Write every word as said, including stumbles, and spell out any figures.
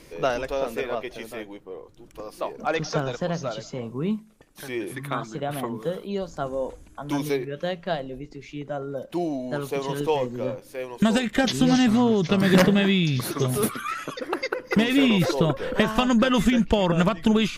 Eh, Dai, tutta Alexander, la sera vattene, che ci dai. segui però, tutta la sera. No, Alexander, tutta la sera che ci segui? Sì. Ma seriamente, io stavo andando sei... in biblioteca e li ho visti usciti dal Tu sei uno stalker, sei uno Ma che cazzo me ne foto, che tu mi hai visto? Mi hai visto? E fanno un bello film porno, fatto un